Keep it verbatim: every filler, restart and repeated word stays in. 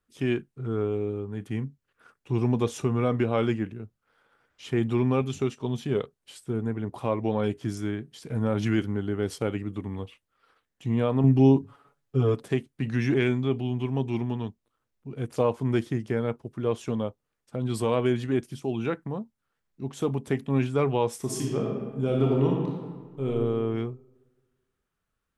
ki e, ne diyeyim, durumu da sömüren bir hale geliyor. Şey durumları da söz konusu ya, işte ne bileyim karbon ayak izi, işte enerji verimliliği vesaire gibi durumlar. Dünyanın bu e, tek bir gücü elinde bulundurma durumunun bu etrafındaki genel popülasyona sence zarar verici bir etkisi olacak mı? Yoksa bu teknolojiler vasıtasıyla ileride bunun